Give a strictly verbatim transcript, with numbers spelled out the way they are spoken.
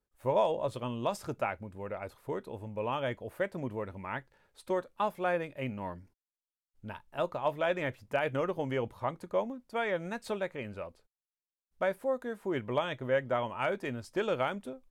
Vooral als er een lastige taak moet worden uitgevoerd of een belangrijke offerte moet worden gemaakt, stoort afleiding enorm. Na elke afleiding heb je tijd nodig om weer op gang te komen, terwijl je er net zo lekker in zat. Bij voorkeur voer je het belangrijke werk daarom uit in een stille ruimte